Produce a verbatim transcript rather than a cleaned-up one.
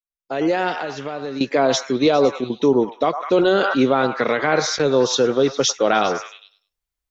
Allà es va dedicar a estudiar la cultura autòctona i va encarregar-se del servei pastoral.